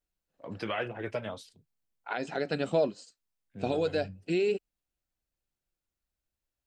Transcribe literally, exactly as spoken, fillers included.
بتبقى عايزه حاجه تانية اصلا. عايز حاجه تانية خالص. فهو ده ايه؟